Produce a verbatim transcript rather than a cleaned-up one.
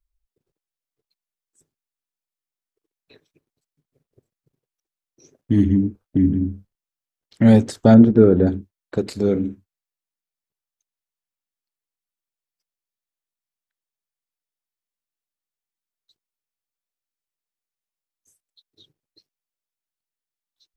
Hı hı. Hı hı. Evet, bence de öyle. Katılıyorum.